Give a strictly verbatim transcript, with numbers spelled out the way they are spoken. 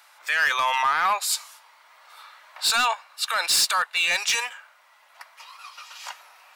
very low miles. So, let's go ahead and start the engine.